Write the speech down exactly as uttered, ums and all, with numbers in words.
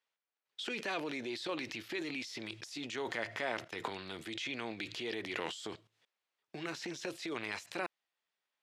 Sui tavoli dei soliti fedelissimi si gioca a carte con vicino un bicchiere di rosso. Una sensazione astratta